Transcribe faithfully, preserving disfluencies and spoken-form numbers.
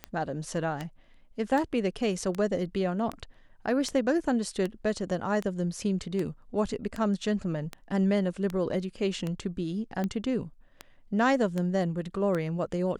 Madam, said I, if that be the case, or whether it be or not, I wish they both understood, better than either of them seem to do, what it becomes gentlemen and men of liberal education to be and to do. Neither of them then would glory in what they ought